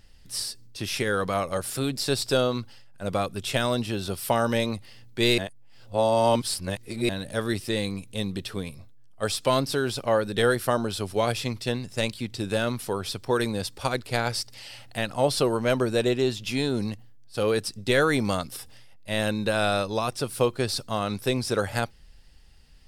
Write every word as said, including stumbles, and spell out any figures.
to share about our food system and about the challenges of farming, big homes, and everything in between. Our sponsors are the Dairy Farmers of Washington. Thank you to them for supporting this podcast. And also remember that it is June, so it's Dairy Month, and uh, lots of focus on things that are happening